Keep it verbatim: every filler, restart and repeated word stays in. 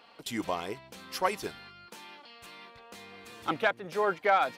To you by Triton. I'm Captain George Gods.